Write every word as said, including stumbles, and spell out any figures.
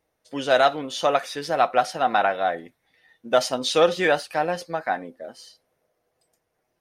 Disposarà d'un sol accés a la plaça de Maragall, d'ascensors i d'escales mecàniques.